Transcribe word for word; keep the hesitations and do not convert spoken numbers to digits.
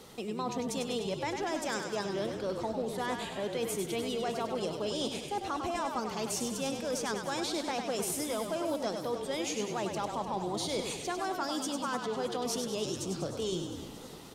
与茂春见面也搬出来讲两人隔空互酸，而对此争议，外交部也回应，在庞佩奥访台期间，各项官事拜会、私人会晤等都遵循外交泡泡模式，相关防疫计划指挥中心也已经核定。